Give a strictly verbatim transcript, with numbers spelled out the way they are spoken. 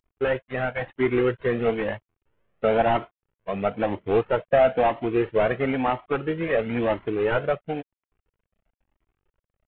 Like यहाँ का speed limit change हो गया है, तो अगर आप मतलब हो सकता है तो आप मुझे इस बार के लिए माफ कर दीजिए, अगली बार से मैं याद रखूंगा।